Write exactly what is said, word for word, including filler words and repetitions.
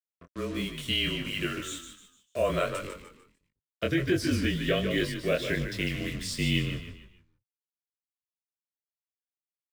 really key leaders on that team. I think this is the youngest Western team we've seen